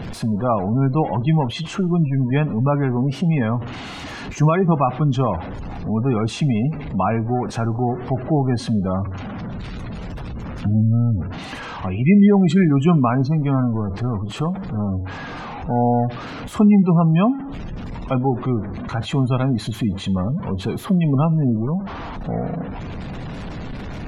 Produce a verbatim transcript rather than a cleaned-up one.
있습니다. 오늘도 어김없이 출근 준비한 음악 앨범이 힘이에요. 주말이 더 바쁜 저 오늘도 열심히 말고 자르고 볶고 오겠습니다. 음, 아, 일 인 미용실 요즘 많이 생겨나는 것 같아요. 그렇죠? 어, 어, 손님도 한 명? 아, 뭐 그 같이 온 사람이 있을 수 있지만 어, 손님은 한 명이고요. 어,